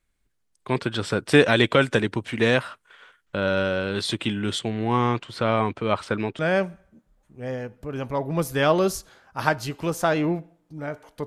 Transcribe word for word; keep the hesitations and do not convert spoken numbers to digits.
Comment te dire ça? Tu sais, à l'école, t'as les populaires, euh, ceux qui le sont moins, tout ça, un peu harcèlement. Tout- né? É, por exemplo, algumas delas, a Radícula saiu, né,